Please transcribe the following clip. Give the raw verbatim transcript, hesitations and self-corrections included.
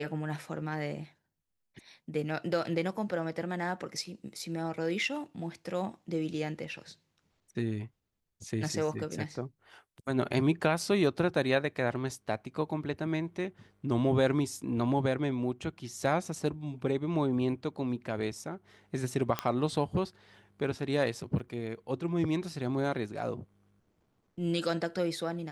como una forma de, de no, do- de no comprometerme a nada, porque si, si me arrodillo, muestro debilidad ante ellos. Sí, sí, No sí, sé vos sí, qué opinás. exacto. Bueno, en mi caso yo trataría de quedarme estático completamente, no mover mis, no moverme mucho, quizás hacer un breve movimiento con mi cabeza, es decir, bajar los ojos, pero sería eso, porque otro movimiento sería muy arriesgado. Ni contacto visual ni